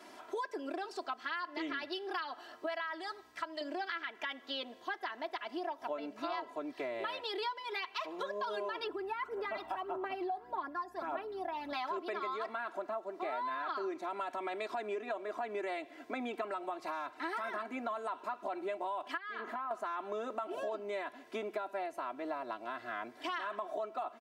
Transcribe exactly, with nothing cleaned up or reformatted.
พูดถึงเรื่องสุขภาพนะคะยิ่งเราเวลาเรื่องคำนึงเรื่องอาหารการกินพ่อจ๋าแม่จ๋าที่เรากลับไปเที่ยวคนแก่ไม่มีเรี่ยวไม่มีแรงเอ๊ะเพิ่งตื่นมาดิคุณย่าคุณยายทำไมล้มหมอนนอนเสื่อมไม่มีแรงแล้วคือเป็นกันเยอะมากคนเฒ่าคนแก่นะตื่นเช้ามาทำไมไม่ค่อยมีเรี่ยวไม่ค่อยมีแรงไม่มีกำลังวังชาทั้งทั้งที่นอนหลับพักผ่อนเพียงพอกินข้าวสามมื้อบางคนเนี่ยกินกาแฟสามเวลาหลังอาหารนะบางคนก็